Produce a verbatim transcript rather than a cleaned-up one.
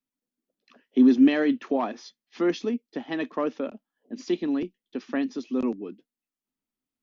He was married twice, firstly to Hannah Crowther and secondly to Frances Littlewood.